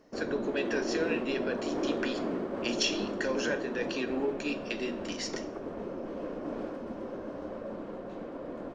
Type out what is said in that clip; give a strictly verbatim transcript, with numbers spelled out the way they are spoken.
documentazione di epatiti B e C causate da chirurghi e dentisti.